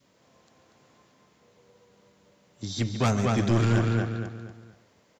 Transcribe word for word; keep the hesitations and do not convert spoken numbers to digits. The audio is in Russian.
Ебаный ты дурак!